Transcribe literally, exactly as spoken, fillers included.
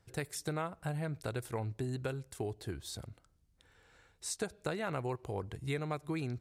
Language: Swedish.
Texterna är hämtade från Bibel tvåtusen. Stötta gärna vår podd genom att gå in